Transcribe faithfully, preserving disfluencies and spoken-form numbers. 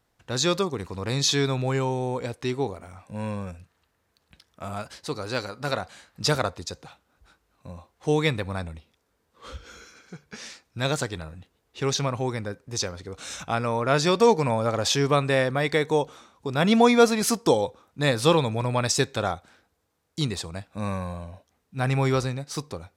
ラジオトークにこの練習の模様をやっていこうかな。うんあそうかじゃあだからじゃからって言っちゃった、うん、方言でもないのに長崎なのに広島の方言で出ちゃいましたけど、あのラジオトークのだから終盤で毎回こう、こう何も言わずにスッとねゾロのモノマネしてったらいいんでしょうね。うん何も言わずにねスッとね